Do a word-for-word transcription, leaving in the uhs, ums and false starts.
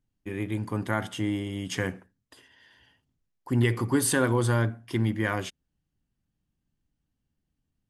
di rincontrarci c'è. Quindi ecco, questa è la cosa che mi piace.